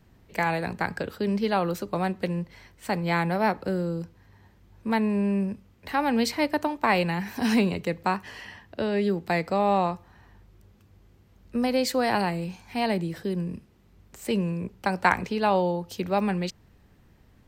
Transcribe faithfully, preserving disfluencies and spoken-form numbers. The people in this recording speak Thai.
การอะไรต่างๆเกิดขึ้นที่เรารู้สึกว่ามันเป็นสัญญาณว่าแบบเออมันถ้ามันไม่ใช่ก็ต้องไปนะอะไรอย่างเงี้ยเก็ทปะเอออยู่ไปก็ไม่ได้ช่วยอะไรให้อะไรดีขึ้นสิ่งต่างๆที่เราคิดว่ามันไม่